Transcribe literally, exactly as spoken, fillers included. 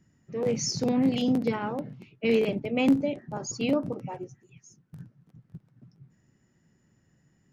De Sun Lin Yao, evidentemente vacío por varios días.